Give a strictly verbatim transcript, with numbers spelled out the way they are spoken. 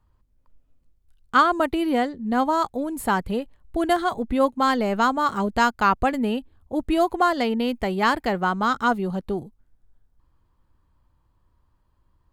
આ મટીરીયલ નવા ઊન સાથે પુનઃઉપયોગમાં લેવામાં આવતા કાપડને ઉપયોગમાં લઈને તૈયાર કરવામાં આવ્યું હતું.